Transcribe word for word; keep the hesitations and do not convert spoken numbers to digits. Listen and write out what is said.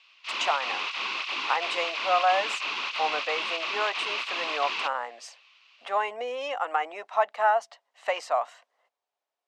China. I'm Jane Perlez, former Beijing bureau chief for the New York Times. Join me on my new podcast, Face Off.